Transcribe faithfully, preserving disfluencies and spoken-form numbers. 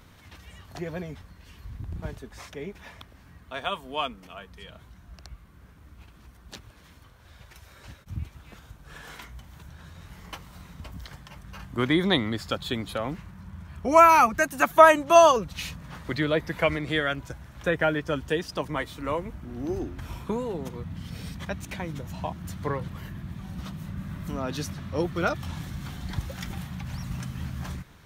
Do you have any plan to escape? I have one idea. Good evening, Mister Ching Chong. Wow, that is a fine bulge! Would you like to come in here and take a little taste of my shlong? Ooh. Ooh, that's kind of hot, bro. Uh, just open up.